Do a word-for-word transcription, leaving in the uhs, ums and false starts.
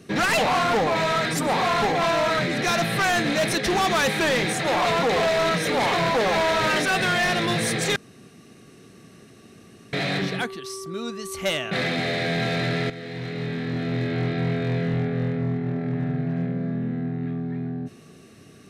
Right? Smart boy, smart boy. He's got a friend that's a chihuahua, I think. Smart boy, smart boy. There's other animals too. Sharks are smooth as hell.